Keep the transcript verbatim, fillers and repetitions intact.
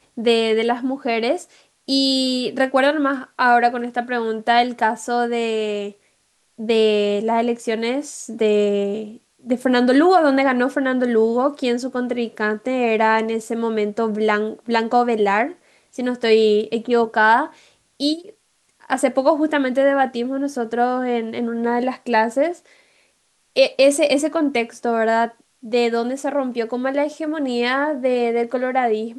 de, de las mujeres. Y recuerdo más ahora con esta pregunta el caso de, de las elecciones de, de Fernando Lugo, donde ganó Fernando Lugo, quien su contrincante era en ese momento Blan- Blanco Velar, si no estoy equivocada. Y hace poco justamente debatimos nosotros en, en una de las clases e- ese, ese contexto, ¿verdad? De dónde se rompió como la hegemonía de, del coloradismo